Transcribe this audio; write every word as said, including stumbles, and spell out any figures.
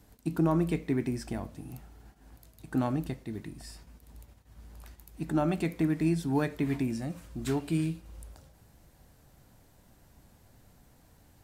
Economic activities क्या होती हैं? इकोनॉमिक एक्टिविटीज़ इकोनॉमिक एक्टिविटीज़ वो एक्टिविटीज़ हैं जो कि